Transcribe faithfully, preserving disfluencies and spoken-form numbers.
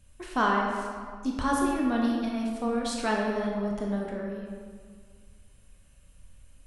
five. Deposit your money in a florist rather than with a notary.